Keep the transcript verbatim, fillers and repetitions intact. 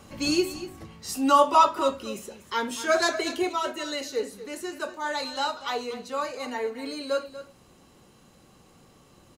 These snowball cookies, I'm sure that they came out delicious. This is the part I love, I enjoy, and I really look